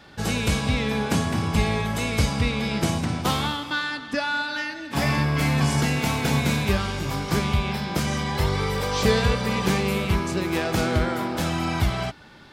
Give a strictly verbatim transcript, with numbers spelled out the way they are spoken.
Should be